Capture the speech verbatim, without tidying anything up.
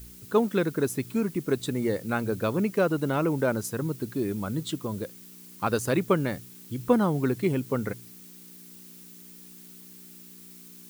அக்கவுண்ட்ல இருக்கிற செக்யூரிட்டி பிரச்சனைய நாங்க கவனிக்காததுனால உண்டான சிரமத்துக்கு மன்னிச்சுக்கோங்க. அதை சரி பண்ண இப்ப நான் உங்களுக்கு ஹெல்ப் பண்றேன்.